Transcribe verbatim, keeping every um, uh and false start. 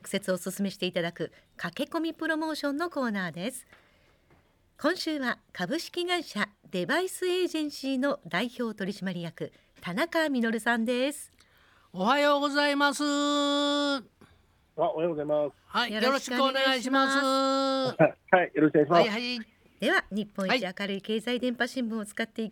直接お勧めしていただく駆け込みプロモーションのコーナーです。今週は株式会社デバイスエージェンシーの代表取締役田中実さんです。おはようございます。あ、おはようございます。はい、よろしくお願いします。はい、よろしくお願いします。はいはい、では日本一明るい経済電波新聞を使ってい